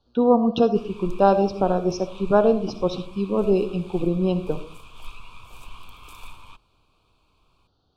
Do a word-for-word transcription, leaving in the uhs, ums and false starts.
tuvo muchas dificultades para desactivar el dispositivo de encubrimiento.